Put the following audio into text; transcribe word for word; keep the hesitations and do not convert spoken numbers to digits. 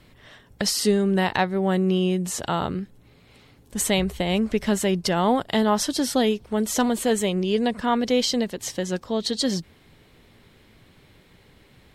assume that everyone needs um, the same thing, because they don't. And also just like when someone says they need an accommodation, if it's physical, to just